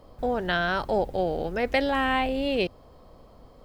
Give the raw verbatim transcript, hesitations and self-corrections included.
โอ้นะโอ้โอ้ไม่เป็นไร